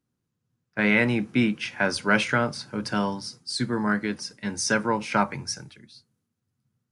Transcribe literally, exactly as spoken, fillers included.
Diani Beach has restaurants, hotels, supermarkets and several shopping centers.